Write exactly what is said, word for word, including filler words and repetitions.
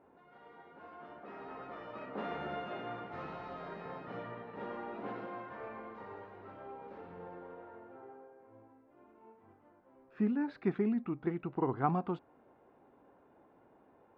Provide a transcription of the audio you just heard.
Φίλες και φίλοι του τρίτου προγράμματος